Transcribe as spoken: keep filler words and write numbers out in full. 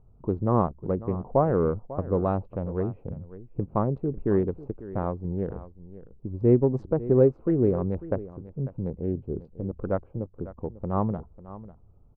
was not, like the inquirer of the last generation, confined to a period of six thousand years. He was able to speculate freely on the effects of infinite ages in the production of physical phenomena.